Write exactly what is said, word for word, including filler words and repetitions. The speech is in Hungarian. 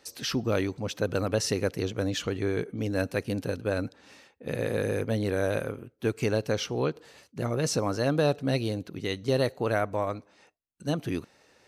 Ezt sugalljuk most ebben a beszélgetésben is, hogy ő minden tekintetben mennyire tökéletes volt, de ha veszem az embert, megint ugye gyerekkorában nem tudjuk,